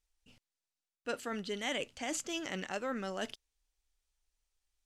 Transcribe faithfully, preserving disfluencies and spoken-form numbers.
but from genetic testing and other molecular